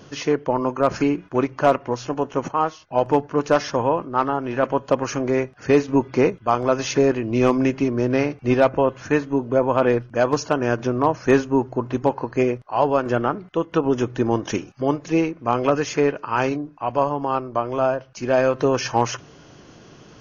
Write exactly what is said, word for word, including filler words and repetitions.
বাংলাদেশে পর্নোগ্রাফি পরীক্ষার প্রশ্নপত্র ফাঁস, অপপ্রচার সহ নানা নিরাপত্তা প্রসঙ্গে ফেসবুককে বাংলাদেশের নিয়মনীতি মেনে নিরাপদ ফেসবুক ব্যবহারের ব্যবস্থা নেওয়ার জন্য ফেসবুক কর্তৃপক্ষকে আহ্বান জানান তথ্য প্রযুক্তি মন্ত্রী। মন্ত্রী বাংলাদেশের আইন আবহমান বাংলার চিরায়ত সংস্কৃতি